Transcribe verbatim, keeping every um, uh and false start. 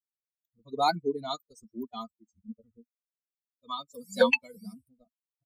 भगवान भोलेनाथ का सपोर्ट आपके जीवन पर हो, तमाम समस्याओं का निदान होगा,